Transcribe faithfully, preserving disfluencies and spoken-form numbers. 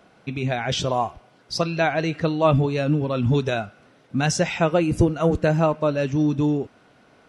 بها عشرا صلى عليك الله يا نور الهدى ما سح غيث أو تهاطل جود